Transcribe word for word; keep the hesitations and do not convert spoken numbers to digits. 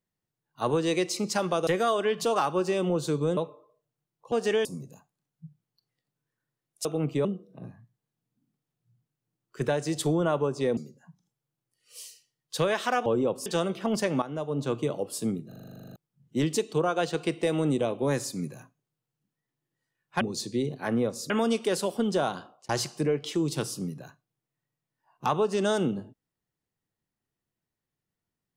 아버지에게 칭찬받아. 제가 어릴 적 아버지의 모습은 커지를 했습니다. 본 기억 그다지 좋은 아버지의 모습입니다. 저의 할아버지 거의 없어요. 저는 평생 만나본 적이 없습니다. 일찍 돌아가셨기 때문이라고 했습니다. 모습이 아니었습니다. 할머니께서 혼자 자식들을 키우셨습니다. 아버지는